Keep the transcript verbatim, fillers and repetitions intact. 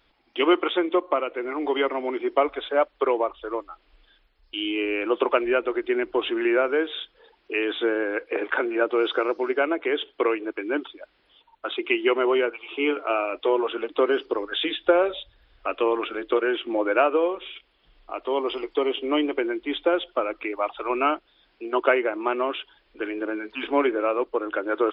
Yo me presento para tener un gobierno municipal que sea pro Barcelona. Y el otro candidato que tiene posibilidades es eh, el candidato de Esquerra Republicana, que es pro independencia. Así que yo me voy a dirigir a todos los electores progresistas, a todos los electores moderados, a todos los electores no independentistas, para que Barcelona no caiga en manos del independentismo liderado por el candidato de